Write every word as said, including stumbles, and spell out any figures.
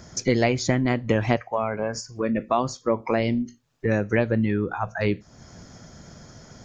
election at the headquarters when the boss proclaimed the revenue of April.